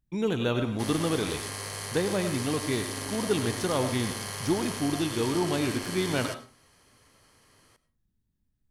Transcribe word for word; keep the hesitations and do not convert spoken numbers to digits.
നിങ്ങൾ എല്ലാവരും മുതിർന്നവരല്ലേ? ദയവായി നിങ്ങളൊക്കെ കൂടുതൽ മെച്ചറാവുകയും ജോലി കൂടുതൽ ഗൗരവമായി എടുക്കുകയും വേണം.